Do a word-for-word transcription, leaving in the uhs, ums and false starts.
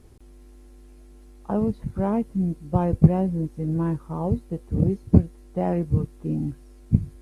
I was frightened by a presence in my house that whispered terrible things.